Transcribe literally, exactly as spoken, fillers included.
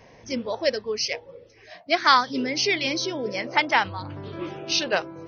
进博会的故事。你好，你们是连续五年参展吗？是的。